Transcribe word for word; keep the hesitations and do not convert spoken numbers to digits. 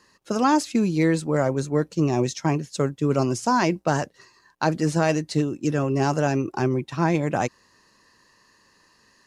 For the last few years where I was working, I was trying to sort of do it on the side, but I've decided to, you know, now that I'm I'm retired, I